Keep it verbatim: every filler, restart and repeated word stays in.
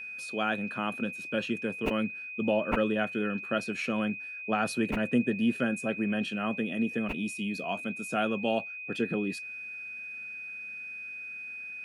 swag and confidence, especially if they're throwing the ball early after their impressive showing last week. And I think the defense, like we mentioned, I don't think anything on E C U's offensive side of the ball, particularly